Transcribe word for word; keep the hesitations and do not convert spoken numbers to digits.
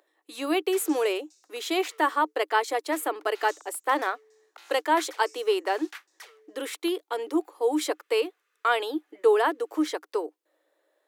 युवेटिसमुळे, विशेषतः प्रकाशाच्या संपर्कात असताना, प्रकाश अतिवेदन, दृष्टी अंधुक होऊ शकते आणि डोळा दुखू शकतो.